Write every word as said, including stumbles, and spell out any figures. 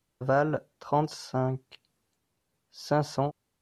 Val trente-cinq, cinq cents